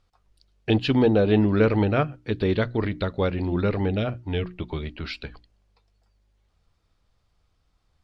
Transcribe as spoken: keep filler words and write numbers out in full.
Entzumenaren ulermena eta irakurritakoaren ulermena neurtuko dituzte.